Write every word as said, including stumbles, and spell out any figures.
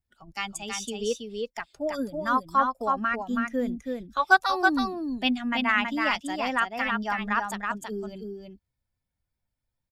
ของการใช้ชีวิตกับผู้อื่นนอกครอบครัวมากยิ่งขึ้นเขาก็ต้องเป็นธรรมดาที่อยากจะได้รับการยอมรับจากคนอื่น